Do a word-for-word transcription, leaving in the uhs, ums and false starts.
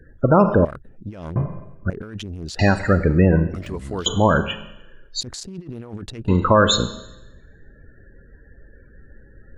About dark, Young, by urging his half-drunken men into a forced march, succeeded in overtaking Carson.